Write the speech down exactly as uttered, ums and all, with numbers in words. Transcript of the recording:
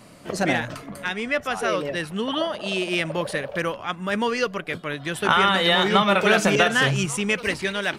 Pasa Mira, nada. A mí me ha pasado sí, desnudo y, y en boxer, pero me he movido porque pues, yo estoy pierna, ah, ya. no, me refiero a sentarse. Y sí me presiono la,